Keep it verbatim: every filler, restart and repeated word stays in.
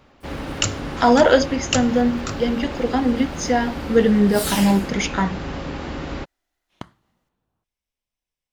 Алар Өзбекстандын жаңы курган милиция бөлүмүндө кармалып турушкан.